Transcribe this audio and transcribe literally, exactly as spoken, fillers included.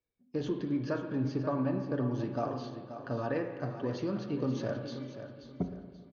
És utilitzat principalment per musicals, cabaret, actuacions i concerts.